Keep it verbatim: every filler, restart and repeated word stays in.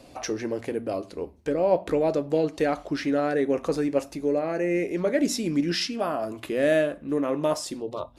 ci mancherebbe altro, però ho provato a volte a cucinare qualcosa di particolare e magari sì, mi riusciva anche, eh? Non al massimo, ma